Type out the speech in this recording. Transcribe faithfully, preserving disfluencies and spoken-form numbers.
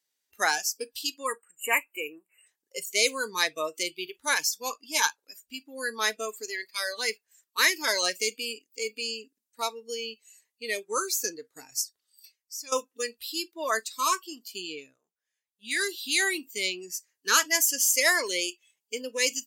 depressed, but people are projecting. If they were in my boat, they'd be depressed. Well, yeah, if people were in my boat for their entire life, my entire life, they'd be, they'd be probably, you know, worse than depressed. So when people are talking to you, you're hearing things not necessarily in the way that